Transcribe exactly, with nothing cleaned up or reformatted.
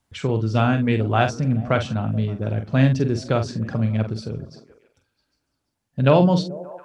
architectural design made a lasting impression on me that I plan to discuss in coming episodes. And almost